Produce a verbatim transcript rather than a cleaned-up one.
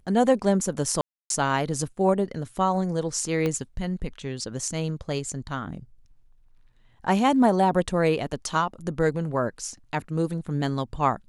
Another glimpse of the soul side is afforded in the following little series of pen pictures of the same place and time. I had my laboratory at the top of the Bergman Works after moving from Menlo Park.